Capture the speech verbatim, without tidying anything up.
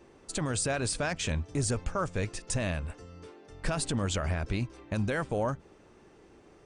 Customer satisfaction is a perfect ten. Customers are happy, and therefore